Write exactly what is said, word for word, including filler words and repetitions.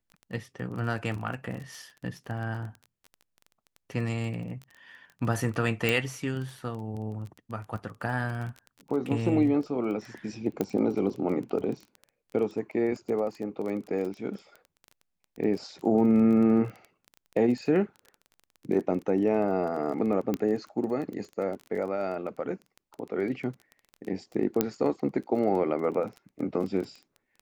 Este, una Game Marques está, tiene, va a ciento veinte hercios o va a cuatro K. Pues no sé muy que bien sobre las especificaciones de los monitores, pero sé que este va a ciento veinte hercios. Es un Acer de pantalla, bueno, la pantalla es curva y está pegada a la pared, como te había dicho. Este, pues está bastante cómodo, la verdad. Entonces,